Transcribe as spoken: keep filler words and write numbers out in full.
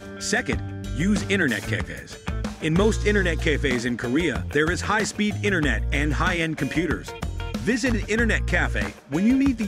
Second, use internet cafes. In most internet cafes in Korea, there is high-speed internet and high-end computers. Visit an internet cafe when you need to